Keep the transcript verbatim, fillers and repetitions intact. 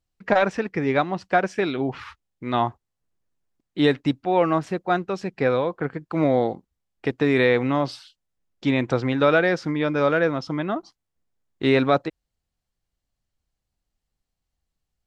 cárcel, que digamos cárcel, uff, no. Y el tipo no sé cuánto se quedó, creo que como, ¿qué te diré? Unos quinientos mil dólares, un millón de dólares más o menos. Y el vato,